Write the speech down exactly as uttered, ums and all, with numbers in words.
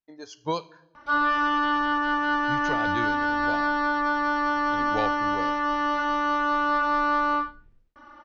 in this book. You tried doing it a while, and it walked away.